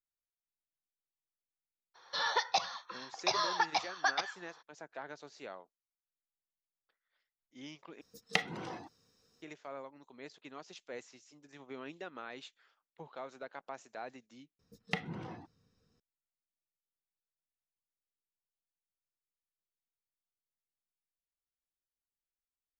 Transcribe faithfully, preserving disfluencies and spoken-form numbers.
O ser humano ele já nasce nessa, com essa carga social. E inclu... ele fala logo no começo que nossa espécie se desenvolveu ainda mais por causa da capacidade de